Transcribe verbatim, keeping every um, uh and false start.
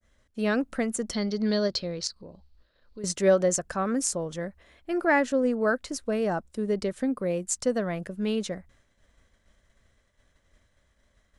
The young prince attended military school, was drilled as a common soldier, and gradually worked his way up through the different grades to the rank of major.